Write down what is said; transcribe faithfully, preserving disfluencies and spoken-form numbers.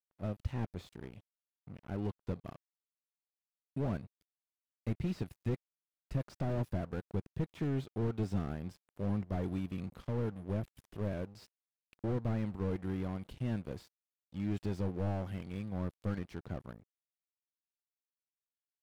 of tapestry. I looked them up. one. A piece of thick textile fabric with pictures or designs formed by weaving colored weft threads or by embroidery on canvas, used as a wall hanging or furniture covering.